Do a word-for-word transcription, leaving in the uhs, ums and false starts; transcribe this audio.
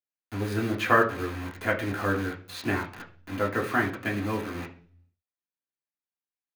I was in the chart room with Captain Carter, Snap, and Doctor Frank bending over me.